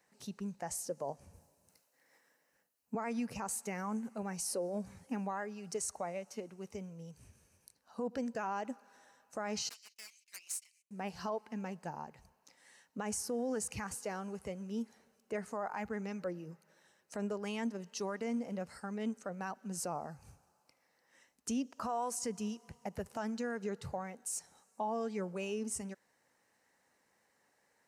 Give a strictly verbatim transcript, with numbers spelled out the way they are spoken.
keeping festival. Why are you cast down, O my soul, and why are you disquieted within me? Hope in God, for I shall praise him, my help and my God. My soul is cast down within me, therefore I remember you, from the land of Jordan and of Hermon from Mount Mizar. Deep calls to deep at the thunder of your torrents, all your waves and your